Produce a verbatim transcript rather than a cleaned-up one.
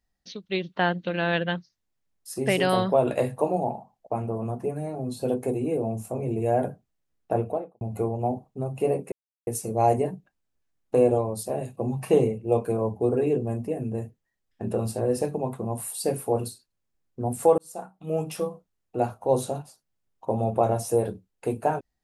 sufrir tanto, la verdad. Sí, sí, tal Pero cual. Es como cuando uno tiene un ser querido, un familiar, tal cual, como que uno no quiere que, que se vaya, pero, o sea, es como que lo que va a ocurrir, ¿me entiendes? Entonces, a veces como que uno se forza, no forza mucho las cosas como para hacer que cambien.